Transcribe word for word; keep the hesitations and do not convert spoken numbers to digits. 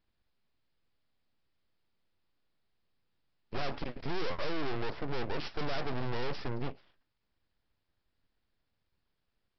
لا كتير أوي، المفروض ما يبقاش كل عدد المواسم دي.